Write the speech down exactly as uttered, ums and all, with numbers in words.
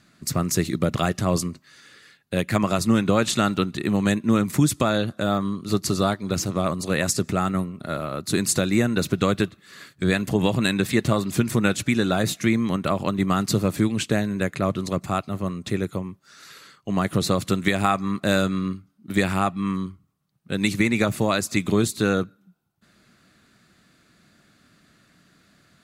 zwanzig über dreitausend äh, Kameras nur in Deutschland und im Moment nur im Fußball ähm, sozusagen. Das war unsere erste Planung äh, zu installieren. Das bedeutet, wir werden pro Wochenende viertausendfünfhundert Spiele live streamen und auch on demand zur Verfügung stellen in der Cloud unserer Partner von Telekom und Microsoft. Und wir haben ähm, wir haben nicht weniger vor als die größte